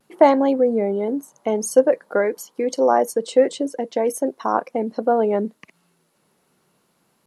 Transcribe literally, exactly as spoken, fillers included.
Family reunions and civic groups utilize the church's adjacent park and pavilion.